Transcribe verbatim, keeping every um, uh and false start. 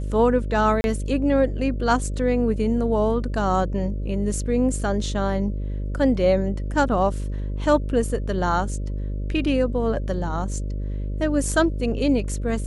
thought of Darius ignorantly blustering within the walled garden in the spring sunshine, condemned, cut off, helpless at the last, pitiable at the last. There was something inexpressible